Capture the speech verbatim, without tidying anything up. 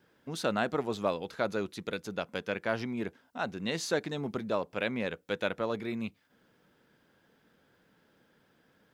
Mu sa najprv ozval odchádzajúci predseda Peter Kažimír a dnes sa k nemu pridal premiér Peter Pellegrini.